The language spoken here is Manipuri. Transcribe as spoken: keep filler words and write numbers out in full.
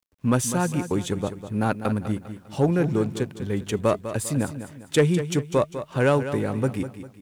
ꯃꯁꯥꯒꯤ ꯑꯣꯏꯖꯕ ꯅꯥꯠ ꯑꯃꯗꯤ ꯍꯧꯅ ꯂꯣꯟꯆꯠ ꯂꯩꯖꯕ ꯑꯁꯤꯅ ꯆꯍꯤ ꯆꯨꯞꯄ ꯍꯔꯥꯎ ꯇꯌꯥꯝꯕꯒꯤ